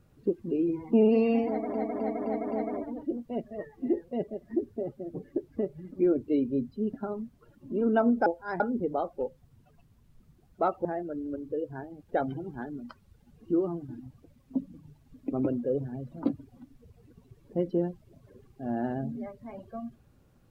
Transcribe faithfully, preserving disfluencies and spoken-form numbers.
chút đi. Yêu trì kỳ trí không, nếu nắm tay ai đấm thì bỏ cuộc. Bỏ cuộc hại mình, mình tự hại. Chồng không hại mình, Chúa không hại, mà mình tự hại thôi. Thấy chưa? À. Dạ thầy, con